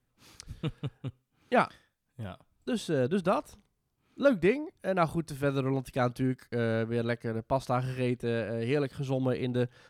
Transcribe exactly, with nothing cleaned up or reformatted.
ja. ja. Dus, uh, dus dat. Leuk ding. En nou goed, verder Rolantica natuurlijk uh, weer lekker de pasta gegeten. Uh, heerlijk gezongen in de